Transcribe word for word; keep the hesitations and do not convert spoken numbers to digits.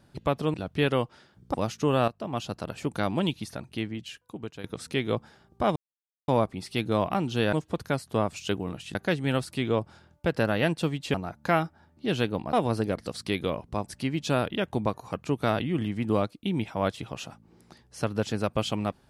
patron dla Piero, Pawła Szczura, Tomasza Tarasiuka, Moniki Stankiewicz, Kuby Czajkowskiego, Pawła Łapińskiego, Andrzeja podcastu, a w szczególności Kaźmirowskiego, Petera Jańcowicza, Jana K., Jerzego Ma, Pawła Zegartowskiego, Pawła Jakuba Kucharczuka, Julii Widłak i Michała Cichosza. Serdecznie zapraszam na